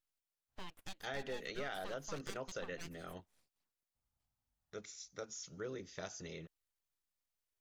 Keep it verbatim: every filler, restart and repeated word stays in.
I did, yeah, that's something else I didn't know. That's that's really fascinating.